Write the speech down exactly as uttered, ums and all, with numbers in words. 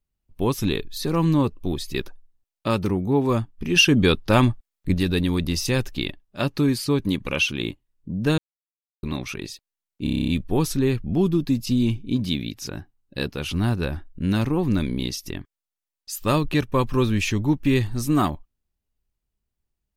После все равно отпустит, а другого пришибет там, где до него десятки, а то и сотни прошли, да ***нувшись. И после будут идти и дивиться. Это ж надо на ровном месте. Сталкер по прозвищу Гуппи знал,